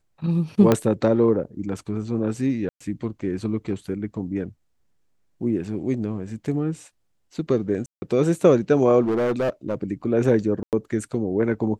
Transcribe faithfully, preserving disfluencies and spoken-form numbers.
o hasta tal hora, y las cosas son así y así porque eso es lo que a usted le conviene. Uy, eso, uy, no, ese tema es súper denso. Todas esta ahorita me voy a volver a ver la, la película esa de Yo Robot, que es como buena, como